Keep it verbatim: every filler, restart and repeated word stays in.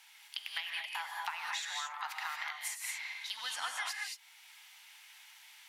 ignited a firestorm of comments. He was under...